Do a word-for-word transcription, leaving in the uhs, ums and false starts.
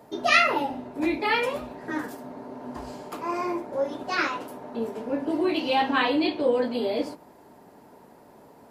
क्या है? उल्टा है। हाँ उल्टा है। टूट गया, भाई ने तोड़ दिया।